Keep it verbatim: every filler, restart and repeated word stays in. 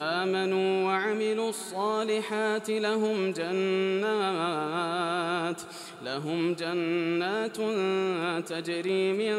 آمنوا وعملوا الصالحات لهم جنات لهم جنات تجري من